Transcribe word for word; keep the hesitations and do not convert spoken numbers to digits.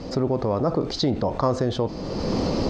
することはなく、きちんと感染症